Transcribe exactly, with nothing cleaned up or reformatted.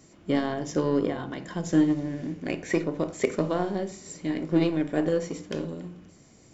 ya so ya my cousin like six of us six of us ya including my brother sister